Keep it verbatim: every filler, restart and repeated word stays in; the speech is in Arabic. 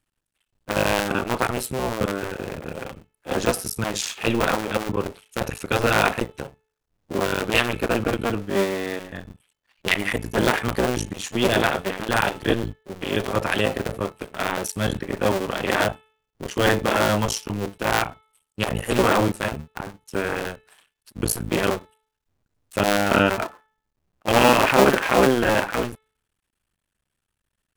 آه، مطعم اسمه جاست سماش، حلو قوي قوي برضه، فاتح في كذا حتة، وبيعمل كده البرجر ب يعني حتة اللحمة كده مش بيشويها، لا بيعملها على الجريل وبيضغط عليها كده فبتبقى سماشد كده ورقيقة، وشوية بقى مشروم وبتاع، يعني حلوة قوي فاهم، هتتبسط بيها أوي. ف اه حاول حاول حاول